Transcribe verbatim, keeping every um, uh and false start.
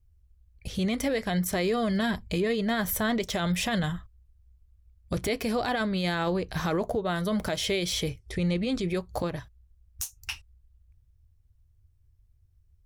hiine entebekanisa yoona eyo oyine aha sande kyamushana oteekeho aramu yawe ahabw'okubanza omu kasheeshe twine bingi by'okukora.